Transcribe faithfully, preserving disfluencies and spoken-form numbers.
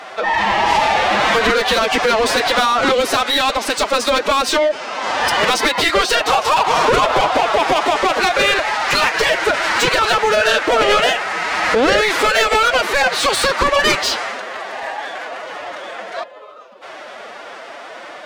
Module qui la récupère, Rosset qui va le resservir dans cette surface de réparation. Il va se mettre pied gauche et rentrant. Hop, hop, hop, hop, hop, hop, la belle claquette du gardien boulonnais pour le Lyonnais. Oh, il fallait avoir la main ferme sur ce communique.